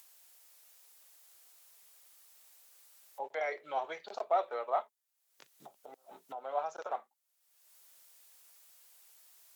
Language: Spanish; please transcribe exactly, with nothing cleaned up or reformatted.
Ok, no has visto esa parte, ¿verdad? No, no me vas a hacer trampa.